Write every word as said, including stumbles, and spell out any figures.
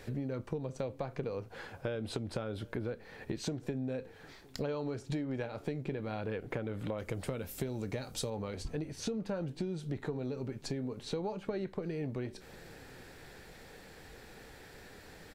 You know, pull myself back a little um, sometimes, because I, it's something that I almost do without thinking about it, kind of like I'm trying to fill the gaps almost, and it sometimes does become a little bit too much. So watch where you're putting it in, but it's